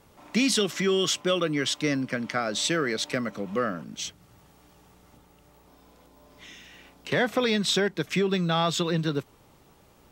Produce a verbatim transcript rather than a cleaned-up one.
Diesel fuel spilled on your skin can cause serious chemical burns. Carefully insert the fueling nozzle into the